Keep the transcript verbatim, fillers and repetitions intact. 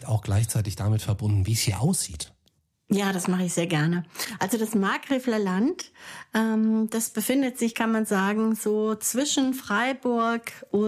auch gleichzeitig damit verbunden, wie es hier aussieht. Ja, das mache ich sehr gerne. Also das Markgräfler Land, ähm, das befindet sich, kann man sagen, so zwischen Freiburg und